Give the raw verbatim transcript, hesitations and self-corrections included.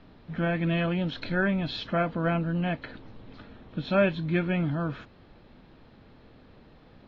Dragon aliens carrying a strap around her neck. Besides giving her